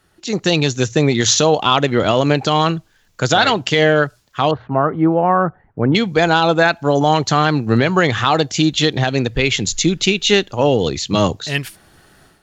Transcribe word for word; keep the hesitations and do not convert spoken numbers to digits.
thing is the thing that you're so out of your element on, because right. I don't care how smart you are. When you've been out of that for a long time, remembering how to teach it and having the patience to teach it, holy smokes. And